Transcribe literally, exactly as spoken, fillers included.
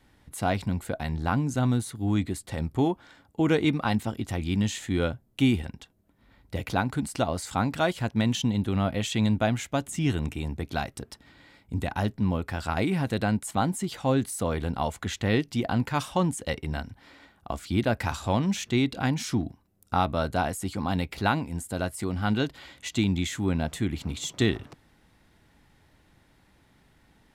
Bezeichnung für ein langsames, ruhiges Tempo oder eben einfach italienisch für gehend. Der Klangkünstler aus Frankreich hat Menschen in Donaueschingen beim Spazierengehen begleitet. In der alten Molkerei hat er dann zwanzig Holzsäulen aufgestellt, die an Cajons erinnern. Auf jeder Cajon steht ein Schuh. Aber da es sich um eine Klanginstallation handelt, stehen die Schuhe natürlich nicht still.